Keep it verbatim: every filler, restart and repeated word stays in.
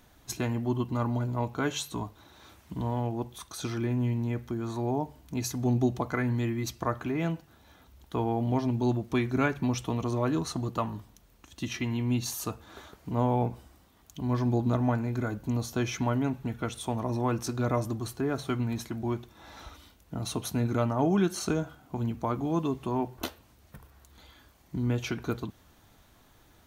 если они будут нормального качества. Но вот, к сожалению, не повезло. Если бы он был, по крайней мере, весь проклеен, то можно было бы поиграть. Может, он развалился бы там в течение месяца, но можно было бы нормально играть. В настоящий момент, мне кажется, он развалится гораздо быстрее, особенно если будет, собственно, игра на улице, в непогоду, то мячик этот